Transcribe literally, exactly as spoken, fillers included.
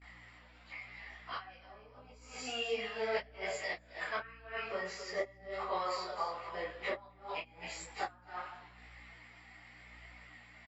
I only see her as a kind person because of her job and stuff.